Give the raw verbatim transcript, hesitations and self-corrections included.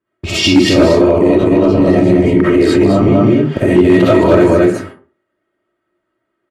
čísel, je to podľa nejakými prieskumami, je to korekt.